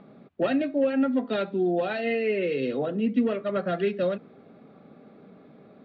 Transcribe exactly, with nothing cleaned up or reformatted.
Wanni kun waan fakkaatu waa'ee wanni itti wal qabata beektaa